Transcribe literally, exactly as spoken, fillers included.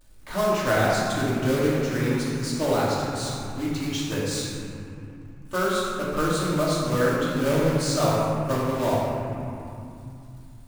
Contrast to the doting dreams of the scholastics, we teach this. First, a person must learn to know himself from the law.